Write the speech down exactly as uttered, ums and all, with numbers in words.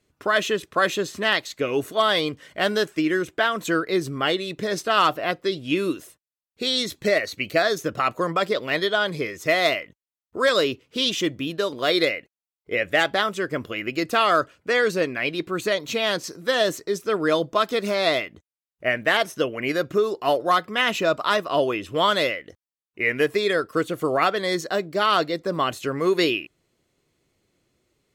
Precious, precious snacks go flying, and the theater's bouncer is mighty pissed off at the youth. He's pissed because the popcorn bucket landed on his head. Really, he should be delighted. If that bouncer can play the guitar, there's a ninety percent chance this is the real Buckethead. And that's the Winnie the Pooh alt-rock mashup I've always wanted. In the theater, Christopher Robin is agog at the monster movie.